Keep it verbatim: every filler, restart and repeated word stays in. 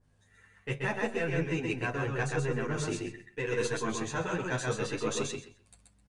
Está especialmente indicado en casos de neurosis, pero desaconsejado en casos de psicosis.